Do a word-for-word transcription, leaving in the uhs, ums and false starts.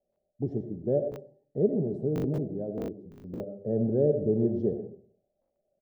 Bu şekilde Emre'nin soyadı neydi ya? Emre Demirci.